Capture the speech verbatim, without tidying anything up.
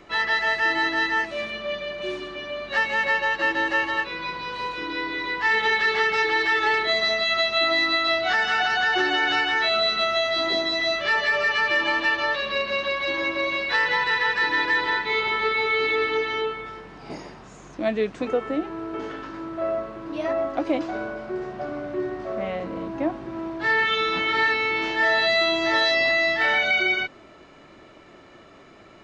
You want to do Twinkle Thing? Yeah. Okay. There you go.